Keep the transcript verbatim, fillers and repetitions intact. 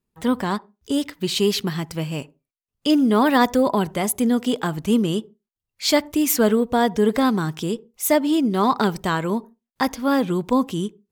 नवरात्रों का एक विशेष महत्व है। इन नौ रातों और दस दिनों की अवधि में शक्ति स्वरूपा दुर्गा माँ के सभी नौ अवतारों अथवा रूपों की